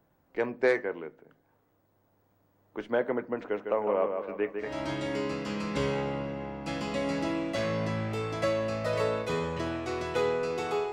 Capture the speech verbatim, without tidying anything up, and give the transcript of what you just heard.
कि हम तय कर लेते हैं, कुछ मैं कमिटमेंट्स करता हूँ और आप फिर देखते हैं।